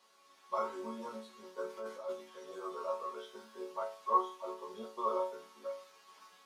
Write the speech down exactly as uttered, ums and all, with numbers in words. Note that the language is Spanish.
Barry Williams interpreta al ingeniero del adolescente Max Frost al comienzo de la película.